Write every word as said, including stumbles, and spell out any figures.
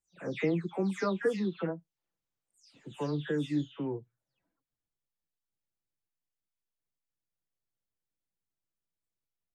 Depende de como que é o serviço, né? Se for um serviço...